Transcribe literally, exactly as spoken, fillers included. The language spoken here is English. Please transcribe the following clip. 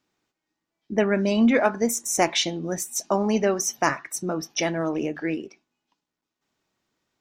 The remainder of this section lists only those facts most generally agreed.